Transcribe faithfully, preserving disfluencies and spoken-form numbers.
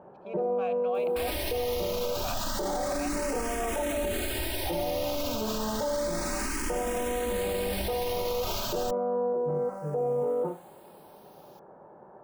jedes Mal neu einstellen.